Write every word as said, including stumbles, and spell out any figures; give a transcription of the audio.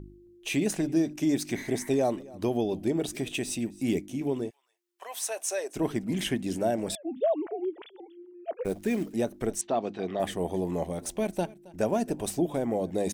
Чи є сліди київських християн до володимирських часів і які вони? Про все це і трохи більше дізнаємось. Перед тим, як представити нашого головного експерта, давайте послухаємо одне із